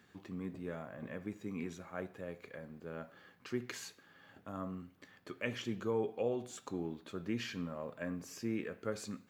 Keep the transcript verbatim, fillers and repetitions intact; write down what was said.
multimedia and everything is high tech and uh, tricks. Um, to actually go old school, traditional, and see a person